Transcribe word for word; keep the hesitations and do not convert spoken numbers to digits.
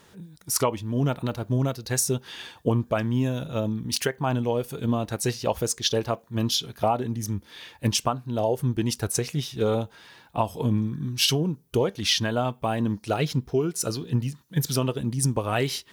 ist, glaube ich, ein Monat, anderthalb Monate teste und bei mir, ähm, ich track meine Läufe immer, tatsächlich auch festgestellt habe, Mensch, gerade in diesem entspannten Laufen bin ich tatsächlich äh, auch ähm, schon deutlich schneller bei einem gleichen Puls, also in die, insbesondere in diesem Bereich,